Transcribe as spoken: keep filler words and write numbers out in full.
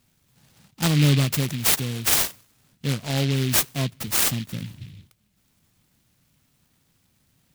I don't know about taking the stairs. They're always up to something.